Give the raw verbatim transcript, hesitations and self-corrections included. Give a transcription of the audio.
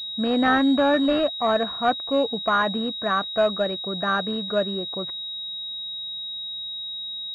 मेनान्डरले अर्हतको उपाधि प्राप्त गरेको दाबी गरिएको छ।